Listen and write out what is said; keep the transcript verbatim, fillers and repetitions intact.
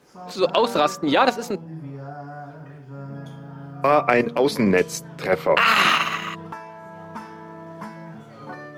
So ausrasten. Ja, das ist ein... War ein Außennetztreffer. Ah!